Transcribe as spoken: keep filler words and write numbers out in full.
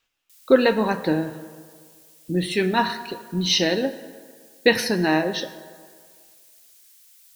Collaborateurs: Monsieur Marc Michel. Personnages: